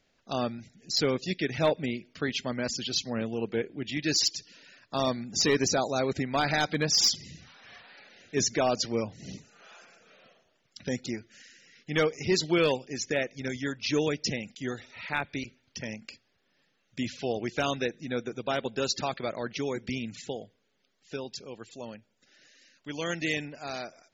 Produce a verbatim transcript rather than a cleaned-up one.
Um, so if you could help me preach my message this morning a little bit, would you just um, say this out loud with me? My happiness is God's will. Thank you. You know, His will is that, you know, your joy tank, your happy tank be full. We found that, you know, the, the Bible does talk about our joy being full, filled to overflowing. We learned in uh,